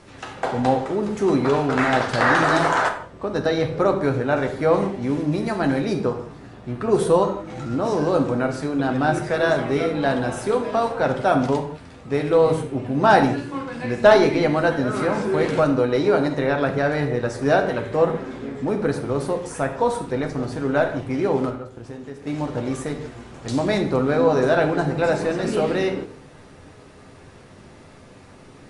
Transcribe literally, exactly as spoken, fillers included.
como un chullo, una chalina, con detalles propios de la región y un niño Manuelito. Incluso no dudó en ponerse una máscara de la nación Paucartambo de los Ucumari. El detalle que llamó la atención fue cuando le iban a entregar las llaves de la ciudad. El actor, muy presuroso, sacó su teléfono celular y pidió a uno de los presentes que inmortalice el momento, luego de dar algunas declaraciones sobre